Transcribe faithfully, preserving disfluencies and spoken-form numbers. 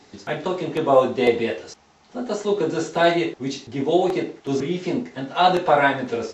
I'm talking about diabetes. Let us look at the study which devoted to breathing and other parameters